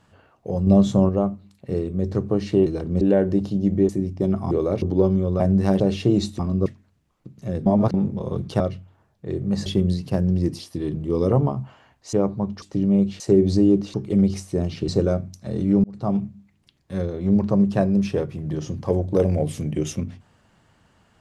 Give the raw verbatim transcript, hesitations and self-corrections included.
Ondan sonra e, metropol şehirler, metallerdeki gibi istediklerini alıyorlar, bulamıyorlar. Kendi her şey istiyor anında. Evet, ama e, kar e, mesela şeyimizi kendimiz yetiştirelim diyorlar ama şey yapmak, yetiştirmek, sebze yetiş çok emek isteyen şey. Mesela e, yumurtam e, yumurtamı kendim şey yapayım diyorsun, tavuklarım olsun diyorsun.